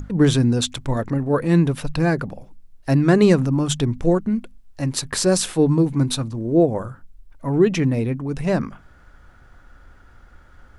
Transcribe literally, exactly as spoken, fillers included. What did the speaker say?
Labors in this department were indefatigable, and many of the most important and successful movements of the war originated with him.